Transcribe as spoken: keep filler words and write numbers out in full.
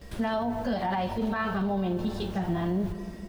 แล้วเกิดอะไรขึ้นบ้างคะโมเมนต์ที่คิดแบบนั้น